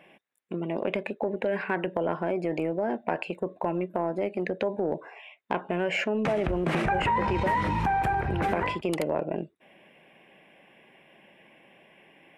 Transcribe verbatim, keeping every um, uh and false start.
মানে ওইটাকে কবুতরের হাট বলা হয়, যদিও বা পাখি খুব কমই পাওয়া যায়, কিন্তু তবুও আপনারা সোমবার এবং বৃহস্পতিবার পাখি কিনতে পারবেন।